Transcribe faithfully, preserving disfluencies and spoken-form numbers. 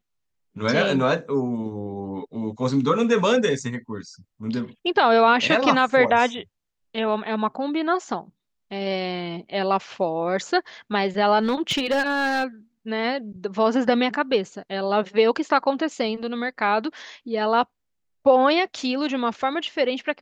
Não é, não Sim. é, o, o consumidor não demanda esse recurso. Não de- Então, eu acho que, ela na força. verdade, é uma é uma combinação. É, ela força, mas ela não tira, né, vozes da minha cabeça. Ela vê o que está acontecendo no mercado e ela põe aquilo de uma forma diferente para